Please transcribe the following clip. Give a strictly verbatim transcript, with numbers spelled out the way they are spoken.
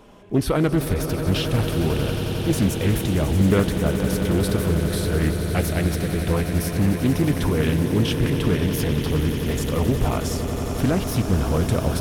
und zu einer befestigten Stadt wurde. Bis ins elfte Jahrhundert galt das Kloster von Luxeuil als eines der bedeutendsten intellektuellen und spirituellen Zentren Westeuropas. Vielleicht sieht man heute auch